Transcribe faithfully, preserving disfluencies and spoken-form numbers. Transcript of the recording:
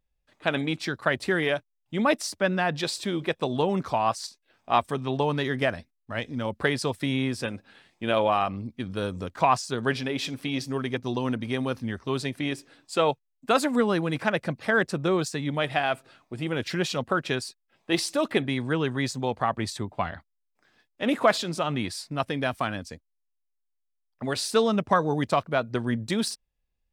kind of meets your criteria, you might spend that just to get the loan costs uh, for the loan that you're getting, right? You know, appraisal fees and, you know, um, the, the costs, the origination fees in order to get the loan to begin with and your closing fees. So it doesn't really, when you kind of compare it to those that you might have with even a traditional purchase, they still can be really reasonable properties to acquire. Any questions on these? Nothing down financing. And we're still in the part where we talk about the reduced